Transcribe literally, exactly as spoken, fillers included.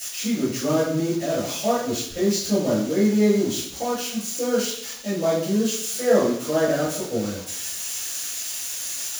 She would drive me at a heartless pace till my radiator was parched with thirst and my gears fairly cried out for oil.